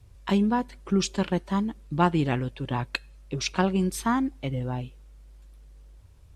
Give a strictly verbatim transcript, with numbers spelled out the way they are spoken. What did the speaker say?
Hainbat klusterretan badira loturak, euskalgintzan ere bai.